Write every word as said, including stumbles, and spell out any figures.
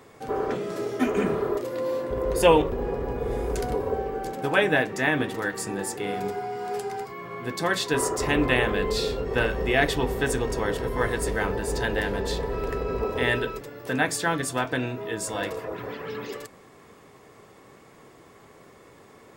So, the way that damage works in this game, the torch does ten damage. The, the actual physical torch, before it hits the ground, does ten damage. And the next strongest weapon is like...